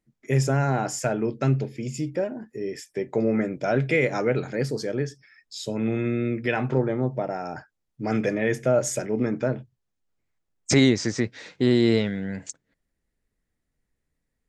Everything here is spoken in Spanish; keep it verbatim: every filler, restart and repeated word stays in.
esa salud tanto física, este, como mental, que, a ver, las redes sociales son un gran problema para mantener esta salud mental. Sí, sí, sí. Y mm,